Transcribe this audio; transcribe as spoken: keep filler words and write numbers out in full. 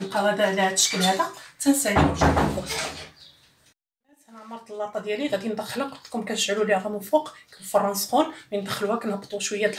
بقاو هذا على هذا الشكل هذا تنساليو شوف الفوق. انا عمرت اللاطه ديالي غادي ندخلها، قلت لكم كنشعلوا ليها من الفوق كنفران سخون، ملي ندخلوها كنهبطوا شويه د